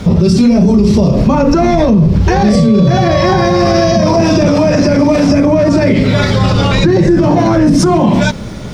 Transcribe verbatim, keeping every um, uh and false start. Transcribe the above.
Let's do that who the fuck. My dog! Hey, hey, hey, hey, wait a second, wait a second, wait a second, wait a second. This is the hardest song.